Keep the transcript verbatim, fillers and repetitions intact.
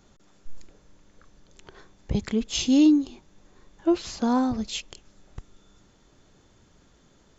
приключения русалочки